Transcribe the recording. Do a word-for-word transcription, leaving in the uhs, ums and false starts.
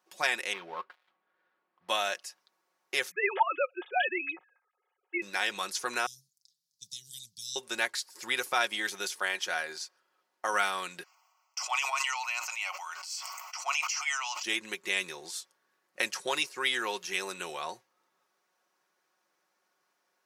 plan A work, but if they wound up deciding in nine months from now that they were going to build the next three to five years of this franchise around twenty-one-year-old Anthony Edwards, twenty-two-year-old Jaden McDaniels, and twenty-three-year-old Jalen Noel,